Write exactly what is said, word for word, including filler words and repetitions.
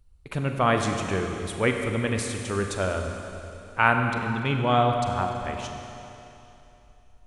I can advise you to do is wait for the minister to return, and in the meanwhile to have patience.